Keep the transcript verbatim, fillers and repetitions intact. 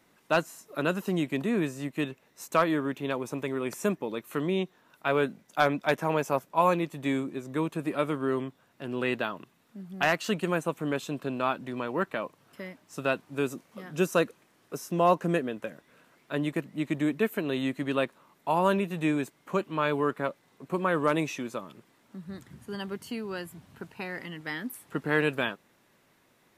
that's another thing you can do, is you could start your routine out with something really simple. Like for me, I would, I'm, I tell myself, all I need to do is go to the other room and lay down. Mm-hmm. I actually give myself permission to not do my workout. Okay. So that there's yeah. just like a small commitment there. And you could, you could do it differently. You could be like, all I need to do is put my workout, put my running shoes on. Mm-hmm. So the number two was prepare in advance. Prepare in advance.